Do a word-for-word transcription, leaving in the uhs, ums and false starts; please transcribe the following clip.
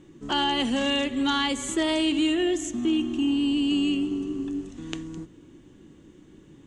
I heard my Savior speaking.